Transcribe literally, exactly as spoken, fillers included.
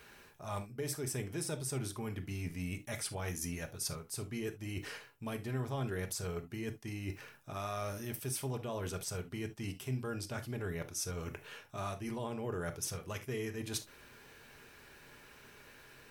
Um, basically saying this episode is going to be the X Y Z episode. So be it the My Dinner with Andre episode, be it the uh, Fistful of Dollars episode, be it the Ken Burns documentary episode, uh, the Law and Order episode. Like they, they just...